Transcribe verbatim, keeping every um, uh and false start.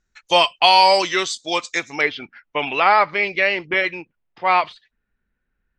for all your sports information, from live in-game betting, props,